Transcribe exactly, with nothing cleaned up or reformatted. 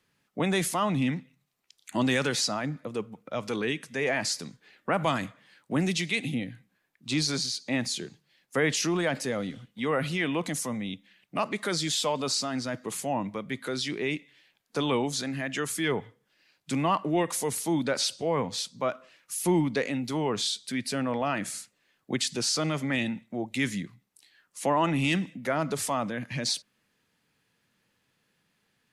When they found him on the other side of the, of the lake, they asked him, "Rabbi, when did you get here?" Jesus answered, "Very truly I tell you, you are here looking for me, not because you saw the signs I performed, but because you ate the loaves and had your fill. Do not work for food that spoils, but food that endures to eternal life, which the Son of Man will give you. For on him God the Father has